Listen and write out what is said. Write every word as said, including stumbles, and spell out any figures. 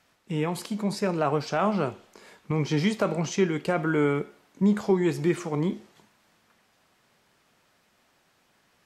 Et en ce qui concerne la recharge, donc j'ai juste à brancher le câble micro U S B fourni.